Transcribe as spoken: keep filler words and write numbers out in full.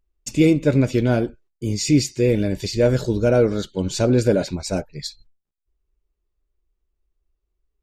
Amnistía Internacional insiste en la necesidad de juzgar a los responsables de las masacres.